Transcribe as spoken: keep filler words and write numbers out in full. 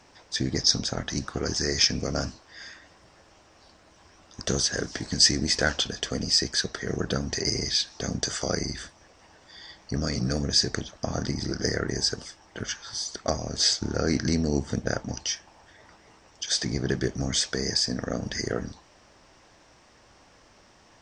so you get some sort of equalization going on. It does help. You can see we started at twenty-six up here, we're down to eight, down to five. You might notice it, but all these little areas have, they're just all slightly moving that much, just to give it a bit more space in around here. And